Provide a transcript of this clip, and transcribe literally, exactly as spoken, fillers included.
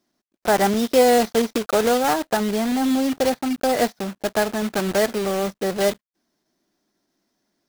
Para mí que soy psicóloga, también es muy interesante eso, tratar de entenderlos, de ver